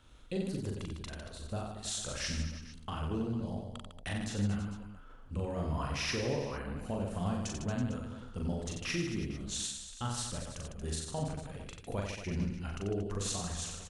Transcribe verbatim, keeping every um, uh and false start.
Into the details of that discussion I will not enter now, nor am I sure I am qualified to render the multitudinous aspect of this complicated question at all precisely.